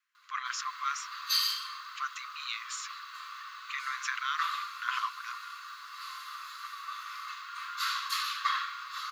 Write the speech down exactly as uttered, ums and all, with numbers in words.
por las aguas fatimíes que lo encerraron en una jaula.